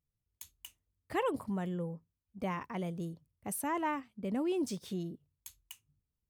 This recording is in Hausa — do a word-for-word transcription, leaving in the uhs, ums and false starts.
karin kumallo da alale, kasala da nauyin jiki.